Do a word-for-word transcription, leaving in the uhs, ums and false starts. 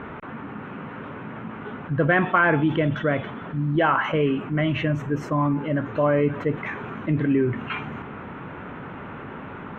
The Vampire Weekend track "Ya Hey" mentions the song in a poetic interlude.